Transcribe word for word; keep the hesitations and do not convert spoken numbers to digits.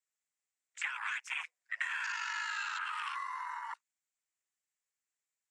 Dorothy, no!